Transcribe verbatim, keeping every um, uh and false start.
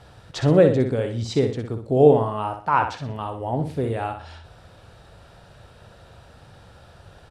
成为这个一切这个国王啊、大臣啊、王妃啊。